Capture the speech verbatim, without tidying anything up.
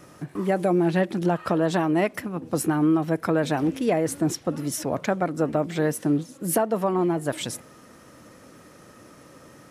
Wiadoma rzecz dla koleżanek, bo poznałam nowe koleżanki. Ja jestem z Podwisłocza, bardzo dobrze, jestem zadowolona ze wszystkim.